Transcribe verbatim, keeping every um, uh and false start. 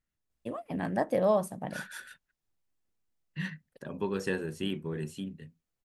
Y bueno, andate vos, aparece. Tampoco seas así, pobrecita.